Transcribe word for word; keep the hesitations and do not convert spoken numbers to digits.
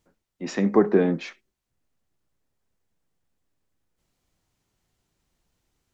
Isso é importante.